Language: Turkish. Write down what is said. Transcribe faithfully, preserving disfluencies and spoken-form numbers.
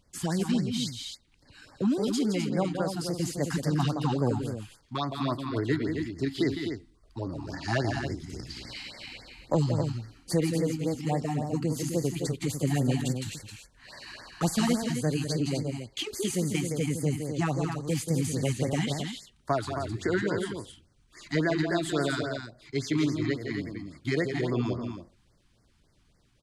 Sahibiymiş. Onun için mi Londra Sosyetesi'ne katılma hakkı oluyor? Banknot öyle bir bilgidir ki onunla her yere gidilir. Oğlum, söylediğiniz biletlerden bugün size de birçok testeler mevcuttur. Asalet kızları içinde kim sizin destenizi yahut destenizi reddeder? Farz edelim ki öyle olsun. Evlendikten sonra eşimin gerek elimin, gerek yolumun